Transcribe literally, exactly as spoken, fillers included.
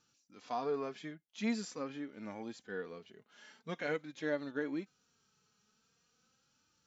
The Father loves you, Jesus loves you, and the Holy Spirit loves you. Look, I hope that you're having a great week.